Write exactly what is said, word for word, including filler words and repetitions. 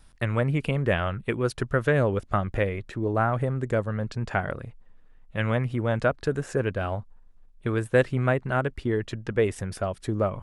And when he came down, it was to prevail with Pompey to allow him the government entirely. And when he went up to the citadel, it was that he might not appear to debase himself too low.